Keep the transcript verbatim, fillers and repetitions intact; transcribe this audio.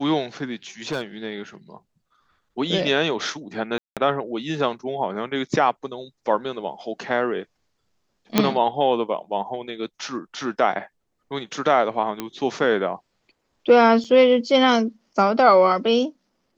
不用非得局限于那个什么。我一年有十五天的，但是我印象中好像这个假不能玩命的往后 carry， 不能往后的往、嗯、往后那个滞滞带。如果你滞带的话，好像就作废的。对啊，所以就尽量早点玩呗。